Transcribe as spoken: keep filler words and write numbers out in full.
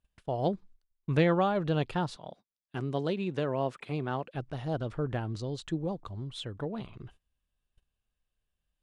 fall, they arrived in a castle, and the lady thereof came out at the head of her damsels to welcome Sir Gawain.